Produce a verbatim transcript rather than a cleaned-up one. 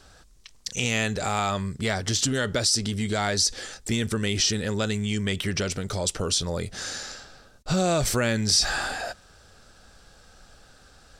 And um, yeah, just doing our best to give you guys the information and letting you make your judgment calls personally. Uh, friends,